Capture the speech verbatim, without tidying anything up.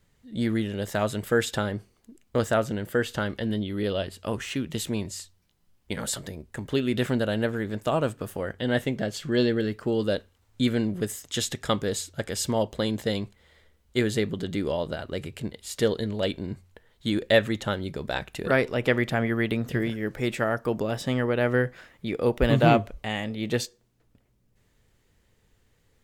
you read it a thousand first time, or a thousand and first time, and then you realize, oh shoot, this means, you know, something completely different that I never even thought of before. And I think that's really, really cool that even with just a compass, like a small plain thing, it was able to do all that. Like it can still enlighten you every time you go back to it. Right, like every time you're reading through your patriarchal blessing or whatever, you open it mm-hmm. up and you just